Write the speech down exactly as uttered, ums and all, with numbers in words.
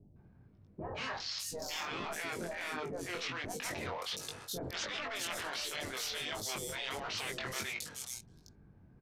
Yes, and, and, and it's ridiculous. It's going to be interesting to see what the Oversight Committee